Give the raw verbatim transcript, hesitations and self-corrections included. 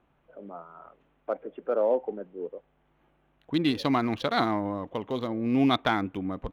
ma parteciperò come azzurro. Quindi insomma non sarà qualcosa un una tantum,